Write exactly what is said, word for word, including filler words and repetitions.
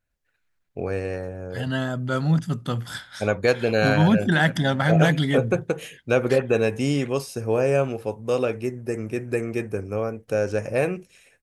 وانا انا بموت في الطبخ. بجد انا بموت في الاكل، انا بحب الاكل جدا. لا بجد انا دي بص هواية مفضلة جدا جدا جدا. لو انت زهقان